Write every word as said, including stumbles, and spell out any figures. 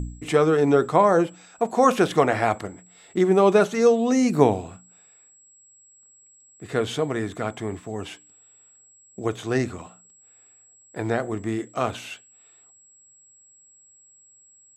each other in their cars, of course that's going to happen, even though that's illegal. Because somebody has got to enforce what's legal, and that would be us.